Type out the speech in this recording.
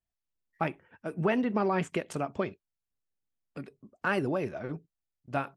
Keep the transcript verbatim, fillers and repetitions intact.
Like, when did my life get to that point? Either way, though, that